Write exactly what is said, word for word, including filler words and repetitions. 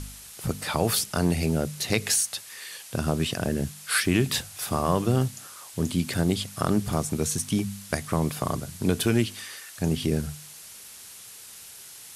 Verkaufsanhänger Text. Da habe ich eine Schildfarbe und die kann ich anpassen. Das ist die Background-Farbe. Natürlich kann ich hier